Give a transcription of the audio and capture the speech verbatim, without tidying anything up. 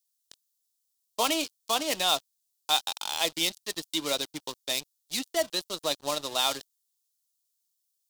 Funny, funny enough, I, I'd be interested to see what other people think. You said this was like one of the loudest